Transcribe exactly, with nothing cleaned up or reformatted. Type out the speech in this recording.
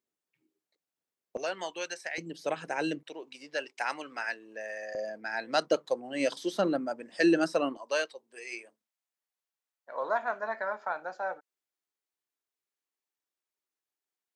والله الموضوع ده ساعدني بصراحة أتعلم طرق جديدة للتعامل مع ال مع المادة القانونية، خصوصًا لمّا بنحل مثلًا قضايا تطبيقية. والله إحنا عندنا كمان في هندسة